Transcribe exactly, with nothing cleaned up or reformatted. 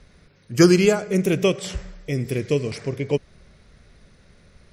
Jo diria entre tots, entre todos, perquè com